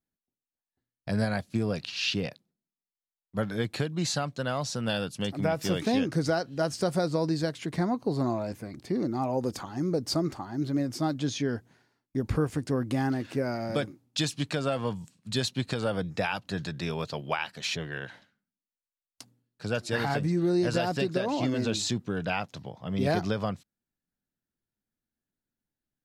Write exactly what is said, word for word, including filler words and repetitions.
And then I feel like shit. But it could be something else in there that's making that's me feel like shit. That's the thing, because that, that stuff has all these extra chemicals and all, I think, too. Not all the time, but sometimes. I mean, it's not just your your perfect organic... Uh, but just because I've a, just because I've adapted to deal with a whack of sugar... Because that's the other Have thing. Have you really adapted, I think that though? humans I mean, are super adaptable. I mean, yeah. you could live on